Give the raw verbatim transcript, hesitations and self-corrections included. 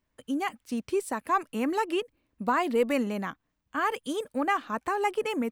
ᱤᱧᱟᱹᱜ ᱪᱤᱴᱷᱤ ᱥᱟᱠᱟᱢ ᱮᱢ ᱞᱟᱹᱜᱤᱫ ᱵᱟᱭ ᱨᱮᱵᱮᱱ ᱞᱮᱱᱟ ᱟᱨ ᱤᱧ ᱚᱱᱟ ᱦᱟᱛᱟᱣ ᱞᱟᱹᱜᱤᱫ ᱮ ᱢᱮᱛᱟᱫᱤᱧᱟ ᱾